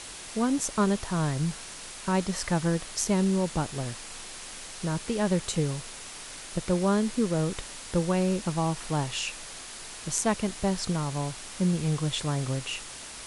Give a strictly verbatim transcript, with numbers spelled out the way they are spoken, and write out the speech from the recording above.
Once on a time, I discovered Samuel Butler, not the other two, but the one who wrote The Way of All Flesh, the second best novel in the English language.